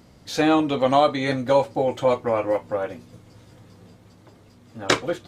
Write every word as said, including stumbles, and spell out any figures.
sound of an I B M golf ball typewriter operating. Now lift